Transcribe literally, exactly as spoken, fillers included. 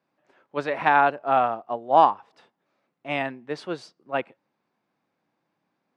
was it had uh, a loft. And this was like